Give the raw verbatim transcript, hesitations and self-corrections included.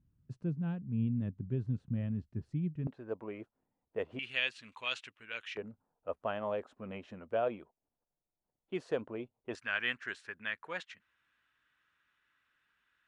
This does not mean that the businessman is deceived into the belief that he has in cost of production a final explanation of value. He simply is not interested in that question.